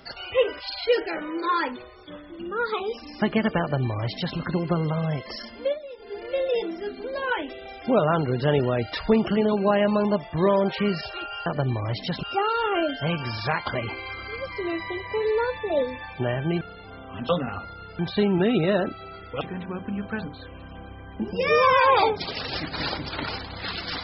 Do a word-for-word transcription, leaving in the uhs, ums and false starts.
Pink sugar mice. Mice? Forget about the mice. Just look at all the lights. Millions, millions of lights. Well, hundreds anyway, twinkling away among the branches. About the mice, just... Stars. Exactly. Isn't it think they're lovely? They haven't even... Until now. Haven't seen me yet. Well, you're going to open your presents. Yes!